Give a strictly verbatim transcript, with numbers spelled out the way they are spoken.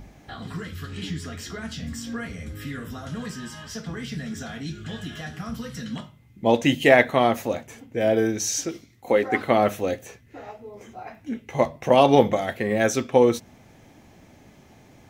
Great for issues like scratching, spraying, fear of loud noises, separation anxiety, multi-cat conflict, and mu- multi-cat conflict. That is quite problem, the conflict. Problem barking. Pro- problem barking, as opposed